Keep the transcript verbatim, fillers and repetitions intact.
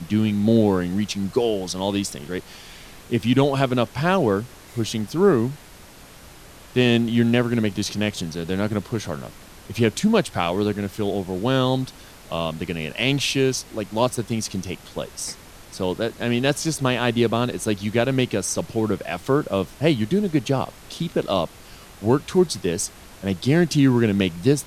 doing more and reaching goals and all these things, right? If you don't have enough power pushing through, then you're never going to make these connections. They're not going to push hard enough. If you have too much power, they're going to feel overwhelmed. Um, they're going to get anxious. Like, lots of things can take place. So that, I mean, that's just my idea about it. It's like, you got to make a supportive effort of, hey, you're doing a good job. Keep it up. Work towards this. And I guarantee you we're going to make this